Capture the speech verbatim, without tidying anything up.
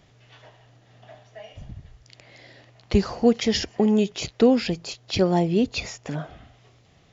ты хочешь уничтожить человечество